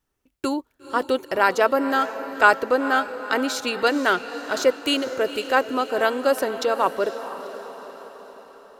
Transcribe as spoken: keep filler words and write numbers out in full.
Two हातूंत राजाबन्ना, कातबन्ना आनी श्रीबन्ना अशे तीन प्रतिकात्मक रंग संच वापरतात.